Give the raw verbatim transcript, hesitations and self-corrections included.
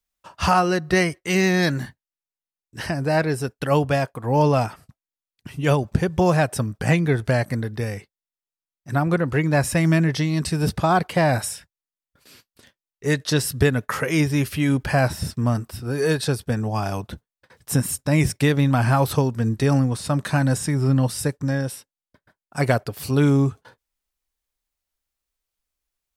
Holiday Inn. That is a throwback rolla. Yo, Pitbull had some bangers back in the day. And I'm going to bring that same energy into this podcast. It's just been a crazy few past months. It's just been wild. Since Thanksgiving, my household been dealing with some kind of seasonal sickness. I got the flu.